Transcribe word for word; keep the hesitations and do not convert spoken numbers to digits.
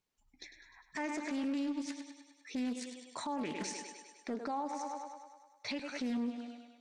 As he leaves his colleagues, the gods take him